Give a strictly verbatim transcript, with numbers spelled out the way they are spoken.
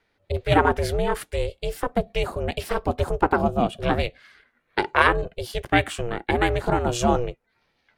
οι πειραματισμοί αυτοί ή θα πετύχουν ή θα αποτύχουν παταγωδώς. Δηλαδή, ε, αν οι Heat παίξουν ένα ημίχρονο ζώνη